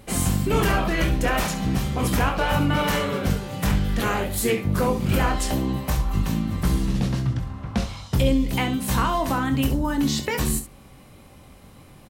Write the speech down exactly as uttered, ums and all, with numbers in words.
Nuller wird dat, uns plapper mal dreißig glatt. In M V waren die Uhren spitz.